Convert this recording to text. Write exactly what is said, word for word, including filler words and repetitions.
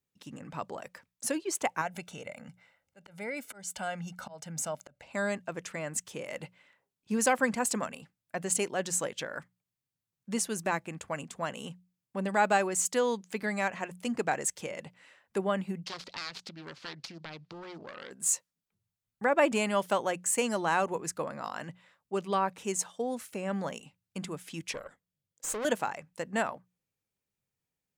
speaking in public, so used to advocating, that the very first time he called himself the parent of a trans kid, he was offering testimony at the state legislature. This was back in twenty twenty, when the rabbi was still figuring out how to think about his kid, the one who just asked to be referred to by boy words. Rabbi Daniel felt like saying aloud what was going on would lock his whole family into a future, solidify that no,